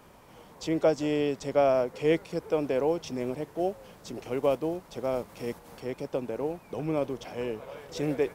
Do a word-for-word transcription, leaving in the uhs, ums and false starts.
지금까지 제가 계획했던 대로 진행을 했고 지금 결과도 제가 계획, 계획했던 대로 너무나도 잘 진행되,